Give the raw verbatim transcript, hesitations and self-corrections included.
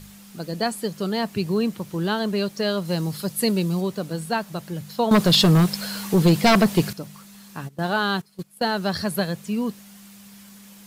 בגדה סרטוני הפיגועים פופולריים ביותר והם מופצים במהירות הבזק בפלטפורמות השונות ובעיקר בטיקטוק. ההדרה, התפוצה והחזרתיות